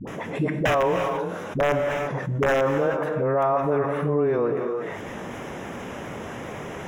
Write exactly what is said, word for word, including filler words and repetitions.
He bowed and burned rather freely.